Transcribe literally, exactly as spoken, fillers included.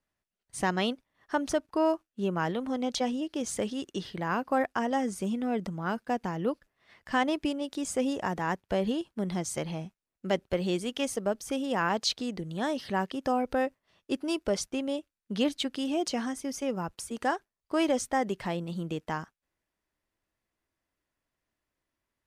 سامعین، ہم سب کو یہ معلوم ہونا چاہیے کہ صحیح اخلاق اور اعلیٰ ذہن اور دماغ کا تعلق کھانے پینے کی صحیح عادات پر ہی منحصر ہے۔ بد پرہیزی کے سبب سے ہی آج کی دنیا اخلاقی طور پر اتنی پستی میں گر چکی ہے جہاں سے اسے واپسی کا کوئی رستہ دکھائی نہیں دیتا۔